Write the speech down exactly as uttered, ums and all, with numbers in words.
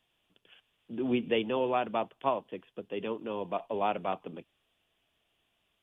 we they know a lot about the politics, but they don't know about a lot about the